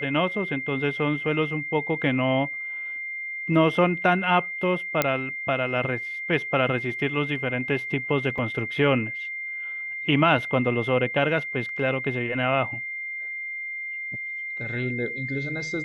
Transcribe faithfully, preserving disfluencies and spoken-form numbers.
arenosos, entonces son suelos un poco que no, no son tan aptos para, para, la, pues, para resistir los diferentes tipos de construcciones. Y más, cuando lo sobrecargas, pues claro que se viene abajo. Terrible. Incluso en estos